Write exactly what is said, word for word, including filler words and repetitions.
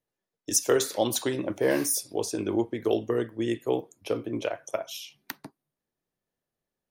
His first on-screen appearance was in the Whoopi Goldberg vehicle "Jumpin' Jack Flash".